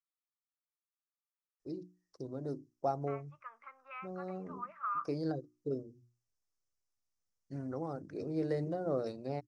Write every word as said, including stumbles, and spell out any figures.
Ý, thì mới được qua À, môn. chỉ cần tham gia Nó có lý thú với họ. kiểu như là trường. Ừ, đúng rồi, kiểu như lên đó rồi nghe